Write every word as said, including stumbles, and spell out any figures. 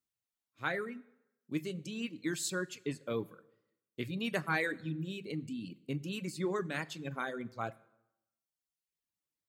Hiring? With Indeed, your search is over. If you need to hire, you need Indeed. Indeed is your matching and hiring platform.